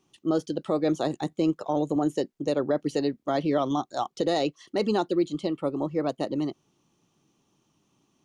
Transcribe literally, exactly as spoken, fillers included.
most of the programs, I, I think all of the ones that, that are represented right here on uh, today, maybe not the Region ten program. We'll hear about that in a minute.